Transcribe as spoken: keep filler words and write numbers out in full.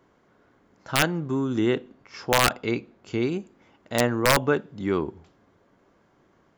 Tan Boo Liat Chua Ek Kay and Robert Yeo